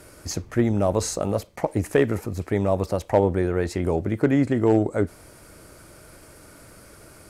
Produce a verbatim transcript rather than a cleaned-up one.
Supreme Novice, and that's pro his favourite for the Supreme Novice. That's probably the race he'll go, but he could easily go out